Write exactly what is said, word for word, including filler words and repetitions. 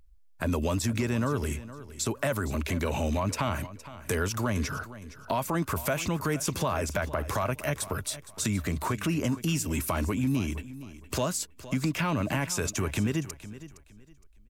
And the ones who get in early so everyone can go home on time. There's Grainger, offering professional-grade supplies backed by product experts so you can quickly and easily find what you need. Plus, you can count on access to a committed...